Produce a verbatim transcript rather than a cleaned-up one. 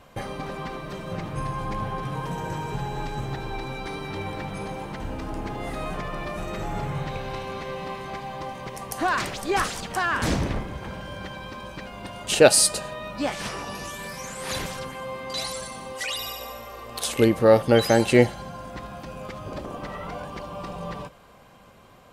Ha! Yeah! Ha! Chest. Yes. Sleeper, no thank you.